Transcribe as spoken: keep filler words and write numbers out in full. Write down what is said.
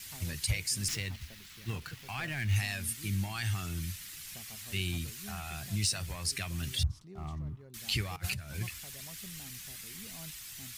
a text and said, look, I don't have in my home the uh, New South Wales government um, Q R code,